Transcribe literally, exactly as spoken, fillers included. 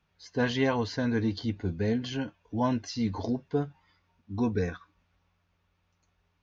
Stagiaire au sein de l'équipe belge Wanty Groupe Gobert.